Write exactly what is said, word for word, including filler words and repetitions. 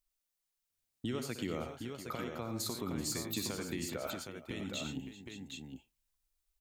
岩崎は会館外に設置されていたベンチに